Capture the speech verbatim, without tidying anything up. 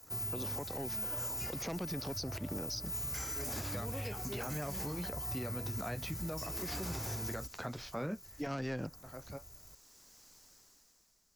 Hör sofort auf. Und Trump hat ihn trotzdem fliegen lassen. Ja. Und die haben ja auch wirklich auch, die haben ja diesen einen Typen da auch abgeschoben. Dieser ganz bekannte Fall. Ja, ja, ja. Nach